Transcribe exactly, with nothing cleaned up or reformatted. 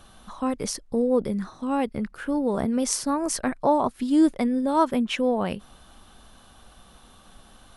My heart is old and hard and cruel, and my songs are all of youth and love and joy.